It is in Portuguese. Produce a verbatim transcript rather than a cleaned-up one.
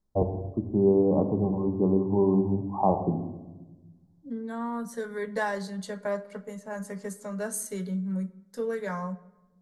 É porque a tecnologia ela evolui muito rápido. Nossa, é verdade. Não tinha parado pra pensar nessa questão da Siri. Muito legal.